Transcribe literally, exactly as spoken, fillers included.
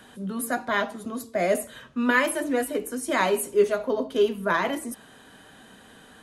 dos sapatos nos pés, mas nas minhas redes sociais eu já coloquei várias